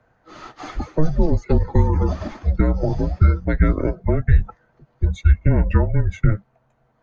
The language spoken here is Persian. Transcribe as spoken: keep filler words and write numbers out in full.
آیا اصلا کار را در مورد مگر انواعی این شکلی انجام نمیشه؟